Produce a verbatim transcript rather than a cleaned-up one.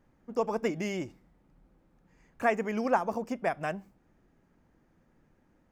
มันตัวปกติดีใครจะไปรู้ล่ะว่าเขาคิดแบบนั้น